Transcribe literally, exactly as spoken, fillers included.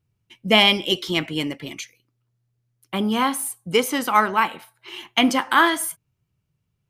then it can't be in the pantry. And yes, this is our life. And to us,